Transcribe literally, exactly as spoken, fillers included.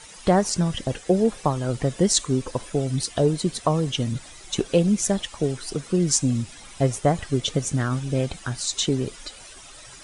does not at all follow that this group of forms owes its origin to any such course of reasoning as that which has now led us to it.